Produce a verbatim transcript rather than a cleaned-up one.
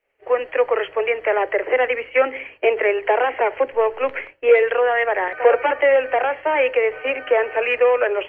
Encuentro correspondiente a la tercera división entre el Tarrasa Fútbol Club y el Roda de Bará. Por parte del Tarrasa hay que decir que han salido los